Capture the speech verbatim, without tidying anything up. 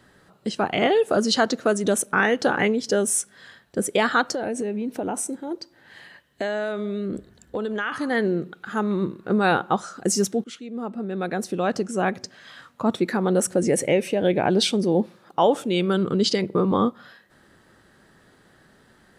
Ich war elf, also ich hatte quasi das Alter eigentlich, das, das er hatte, als er Wien verlassen hat. Ähm, und im Nachhinein haben immer, auch als ich das Buch geschrieben habe, haben mir immer ganz viele Leute gesagt, Gott, wie kann man das quasi als Elfjährige alles schon so aufnehmen? Und ich denke mir immer,